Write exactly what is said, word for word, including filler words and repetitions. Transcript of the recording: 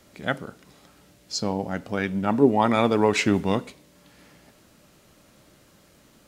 ever. So I played number one out of the Roshu book.